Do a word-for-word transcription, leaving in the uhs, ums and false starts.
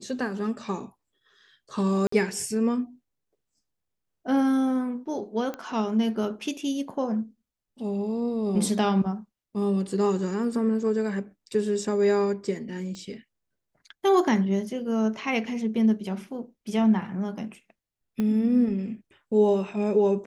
是打算考考雅思吗？嗯，不，我考那个 P T Econ，你知哦，道吗？哦，我知道，我知道，但是他们说这个还就是稍微要简单一些。但我感觉这个它也开始变得比较复，比较难了，感觉。嗯，我还我